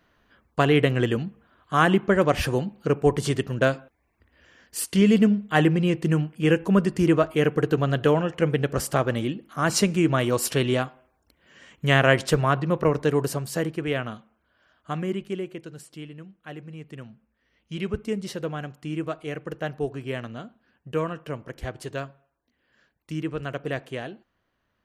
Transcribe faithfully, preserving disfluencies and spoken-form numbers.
പലയിടങ്ങളിലും ആലിപ്പഴ വർഷവും റിപ്പോർട്ട് ചെയ്തിട്ടുണ്ട്. സ്റ്റീലിനും അലുമിനിയത്തിനും ഇറക്കുമതി തീരുവ ഏർപ്പെടുത്തുമെന്ന ഡൊണാൾഡ് ട്രംപിന്റെ പ്രസ്താവനയിൽ ആശങ്കയുമായി ഓസ്ട്രേലിയ. ഞായറാഴ്ച മാധ്യമപ്രവർത്തകരോട് സംസാരിക്കവെയാണ് അമേരിക്കയിലേക്ക് എത്തുന്ന സ്റ്റീലിനും അലുമിനിയത്തിനും ഇരുപത്തിയഞ്ച് ശതമാനം തീരുവ ഏർപ്പെടുത്താൻ പോകുകയാണെന്ന് ഡൊണാൾഡ് ട്രംപ് പ്രഖ്യാപിച്ചത്. തീരുവ നടപ്പിലാക്കിയാൽ